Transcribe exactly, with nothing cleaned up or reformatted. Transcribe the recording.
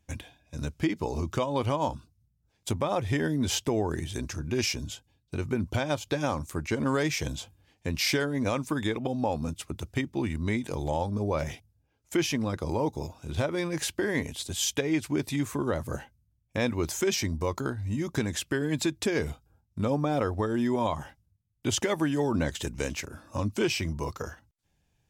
and the people who call it home. It's about hearing the stories and traditions that have been passed down for generations and sharing unforgettable moments with the people you meet along the way. Fishing like a local is having an experience that stays with you forever. And with Fishing Booker, you can experience it too, no matter where you are. Discover your next adventure on Fishing Booker.